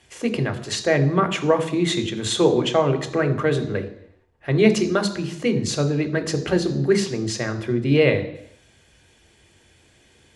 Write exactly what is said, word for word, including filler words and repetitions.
thick enough to stand much rough usage of a sort which I will explain presently, and yet it must be thin so that it makes a pleasant whistling sound through the air.